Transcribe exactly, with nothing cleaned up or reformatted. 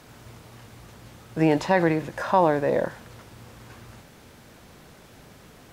the integrity of the color there.